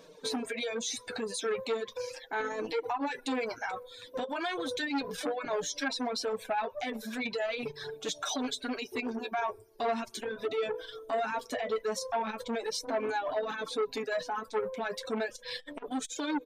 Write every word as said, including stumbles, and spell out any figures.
some videos just because it's really good, and it, I like doing it now. But when I was doing it before, when I was stressing myself out every day, just constantly thinking about, oh, I have to do a video, oh, I have to edit this, oh, I have to make this thumbnail, oh, I have to do this, I have to reply to comments, it was so